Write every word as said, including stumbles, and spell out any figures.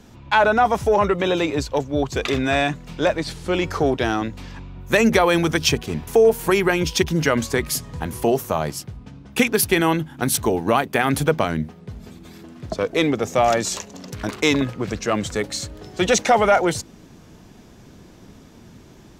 Add another four hundred millilitres of water in there. Let this fully cool down. Then go in with the chicken. Four free-range chicken drumsticks and four thighs. Keep the skin on and score right down to the bone. So in with the thighs and in with the drumsticks. So just cover that with